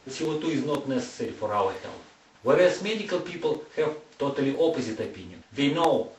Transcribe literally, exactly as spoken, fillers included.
C O two is not necessary for our health. Whereas medical people have totally opposite opinion. They know